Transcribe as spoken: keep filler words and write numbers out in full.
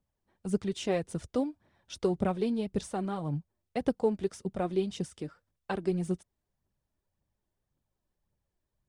заключается в том, что управление персоналом – это комплекс управленческих, организационных,